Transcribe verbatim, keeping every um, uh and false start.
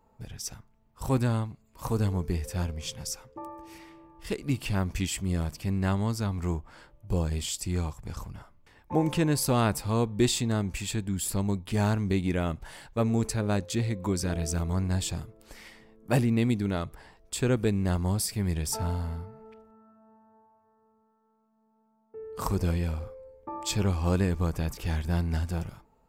برسم. خودم خودم رو بهتر میشناسم. خیلی کم پیش میاد که نمازم رو با اشتیاق بخونم. ممکنه ساعتها بشینم پیش دوستامو گرم بگیرم و متوجه گذر زمان نشم، ولی نمیدونم چرا به نماز که میرسم خدایا چرا حال عبادت کردن ندارم.